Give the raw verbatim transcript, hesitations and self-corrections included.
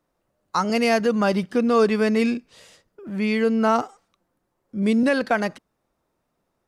അങ്ങനെ അത് മരിക്കുന്ന ഒരുവനിൽ വീഴുന്ന മിന്നൽ കണക്ക്